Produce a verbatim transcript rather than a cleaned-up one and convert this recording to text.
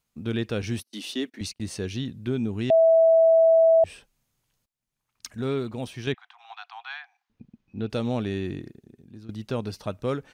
de l'État justifié puisqu'il s'agit de nourrir le grand sujet que tout le monde attendait, notamment les, les auditeurs de Stratpol,